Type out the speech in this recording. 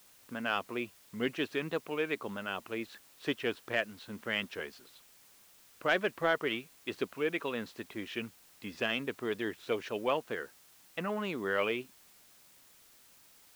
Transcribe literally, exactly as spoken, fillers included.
monopoly merges into political monopolies, such as patents and franchises. Private property is a political institution designed to further social welfare, and only rarely